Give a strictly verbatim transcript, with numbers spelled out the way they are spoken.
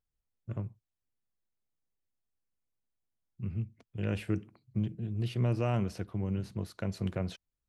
Ja. Mhm. Ja, ich würde nicht immer sagen, dass der Kommunismus ganz und ganz